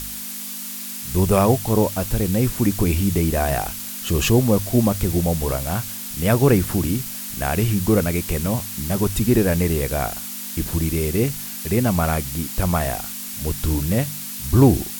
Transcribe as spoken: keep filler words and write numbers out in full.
Thutha wa gukorwo atari na iburi kwa ihinda iraya, cũcũ ũmwe kuma Kĩgumo Mũrang'a nĩ agũra iburi na arĩhingũra na gĩkeno na gũtigĩrĩra nĩ rĩega. Iburi rĩrĩ rĩna marangi ta maya: mũtune, blue,